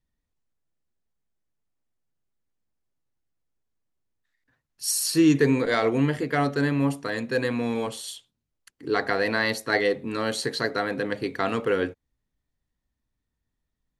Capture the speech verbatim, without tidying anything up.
Sí, tengo, algún mexicano tenemos, también tenemos la cadena esta que no es exactamente mexicano, pero el